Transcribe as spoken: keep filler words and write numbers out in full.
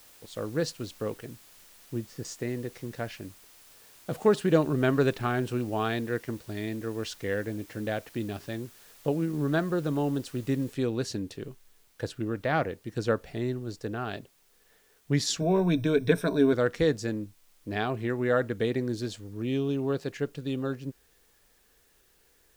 Our wrist was broken. We'd sustained a concussion. Of course, we don't remember the times we whined or complained or were scared and it turned out to be nothing, but we remember the moments we didn't feel listened to because we were doubted, because our pain was denied. We swore we'd do it differently with our kids, and now here we are debating, is this really worth a trip to the emergency?